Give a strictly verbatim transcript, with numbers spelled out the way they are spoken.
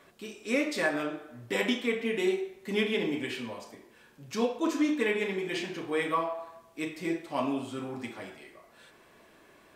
कि ਇਹ channel dedicated ਹੈ ਕੈਨੇਡੀਅਨ ਇਮੀਗ੍ਰੇਸ਼ਨ ਵਾਸਤੇ। ਜੋ ਕੁਝ ਵੀ ਕੈਨੇਡੀਅਨ ਇਮੀਗ੍ਰੇਸ਼ਨ ਚ ਹੋਏਗਾ ਇੱਥੇ ਤੁਹਾਨੂੰ ਜ਼ਰੂਰ ਦਿਖਾਈ ਦੇਗਾ।